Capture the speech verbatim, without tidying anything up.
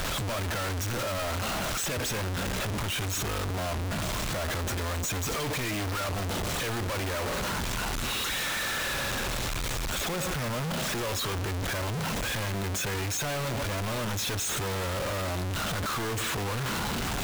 bodyguard uh, steps in and pushes uh, Mom back out the door and says, "Okay, you rebel, everybody out." Fourth panel is also a big panel, and it's a silent panel, and it's just uh, um, a crew of four.